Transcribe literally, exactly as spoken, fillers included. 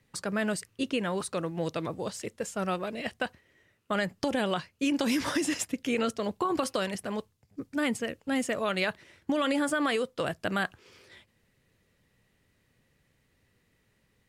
Koska mä en olisi ikinä uskonut muutama vuosi sitten sanovani, että mä olen todella intohimoisesti kiinnostunut kompostoinnista, mutta näin se, näin se on. Ja mulla on ihan sama juttu, että mä